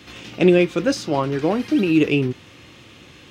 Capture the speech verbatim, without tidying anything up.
Anyway, for this one, you're going to need a